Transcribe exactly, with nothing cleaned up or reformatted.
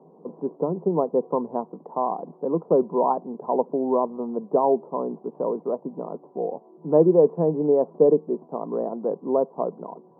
just don't seem like they're from House of Cards. They look so bright and colourful rather than the dull tones the show is recognised for. Maybe they're changing the aesthetic this time around, but let's hope not.